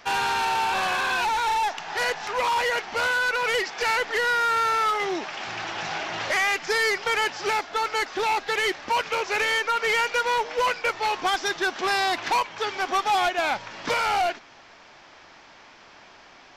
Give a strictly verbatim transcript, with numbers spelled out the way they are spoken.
It's Ryan Byrne on his debut! eighteen minutes left on the clock and he bundles it in on the end of a wonderful passage of play. Compton the provider, Byrne